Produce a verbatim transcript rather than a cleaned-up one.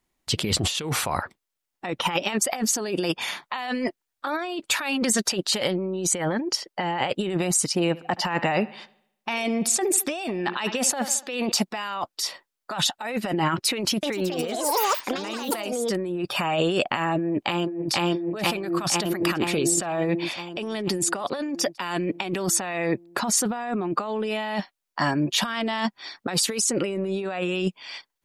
education so far? Okay, ab- absolutely. Um, I trained as a teacher in New Zealand uh, at University of Otago. And since then, I guess I've spent about, gosh, over now, twenty-three years, mainly based in the U K um, and, and working and, across and, different countries. And, so and, England and Scotland, um, and also Kosovo, Mongolia, um, China, most recently in the U A E.